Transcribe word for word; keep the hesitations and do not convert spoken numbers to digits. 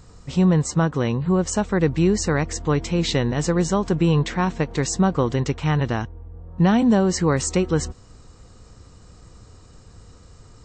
human smuggling who have suffered abuse or exploitation as a result of being trafficked or smuggled into Canada. nine Those who are stateless